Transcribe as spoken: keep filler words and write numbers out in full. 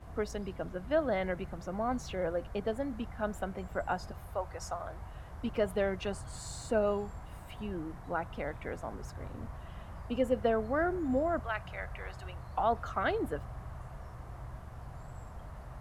person becomes a villain or becomes a monster, like it doesn't become something for us to focus on because there are just so few black characters on the screen. Because if there were more black characters doing all kinds of